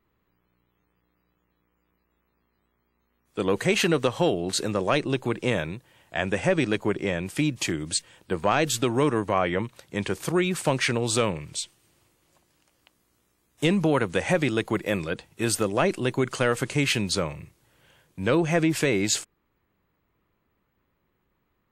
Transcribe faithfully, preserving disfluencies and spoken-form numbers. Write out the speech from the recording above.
The location of the holes in the light liquid in and the heavy liquid in feed tubes divides the rotor volume into three functional zones. Inboard of the heavy liquid inlet is the light liquid clarification zone. No heavy phase